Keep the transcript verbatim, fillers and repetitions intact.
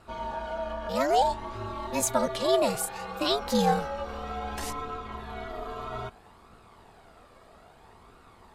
Really? Miss Volcanus, thank you.